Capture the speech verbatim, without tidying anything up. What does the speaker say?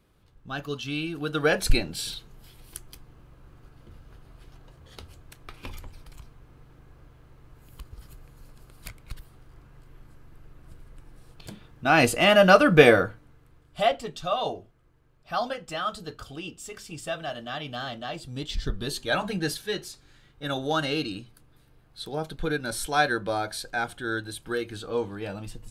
Michael G. with the Redskins. Nice. And another Bear. Head to toe. Helmet down to the cleat. sixty-seven out of ninety-nine. Nice Mitch Trubisky. I don't think this fits in a one eighty. So we'll have to put it in a slider box after this break is over. Yeah, let me set this.